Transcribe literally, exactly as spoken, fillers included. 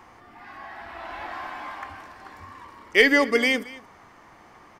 If you believe